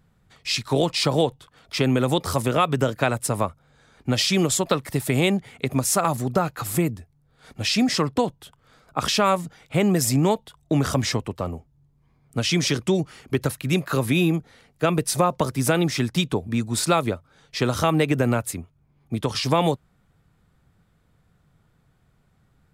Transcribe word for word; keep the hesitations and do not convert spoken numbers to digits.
שיכורות שרות כשהן מלוות חברה בדרכה לצבא. נשים נושאות על כתפיהן את מסע העבודה הכבד. נשים שולטות. עכשיו הן מזינות ומחמשות אותנו. נשים שירתו בתפקידים קרביים גם בצבא הפרטיזנים של טיטו ביוגוסלביה, שלחם נגד הנאצים. מתוך שבע מאות